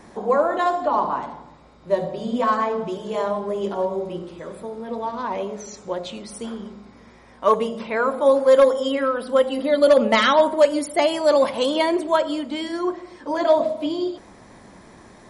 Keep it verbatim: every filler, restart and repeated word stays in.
The Word of God, the B I B L E O, be careful little eyes, what you see. Oh, be careful little ears, what you hear, little mouth, what you say, little hands, what you do, little feet.